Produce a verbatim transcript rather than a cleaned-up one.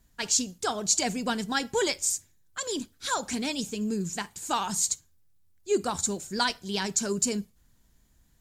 like she dodged every one of my bullets. I mean, how can anything move that fast? You got off lightly, I told him.